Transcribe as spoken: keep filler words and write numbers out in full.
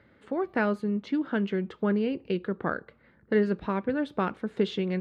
four thousand two hundred twenty-eight acre park that is a popular spot for fishing and